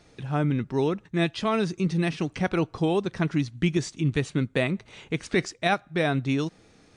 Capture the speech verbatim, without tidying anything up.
at home and abroad. Now, China's International Capital Corp, the country's biggest investment bank, expects outbound deals